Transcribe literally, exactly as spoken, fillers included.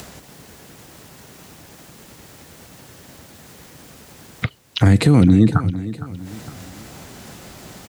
Ay, qué bonito.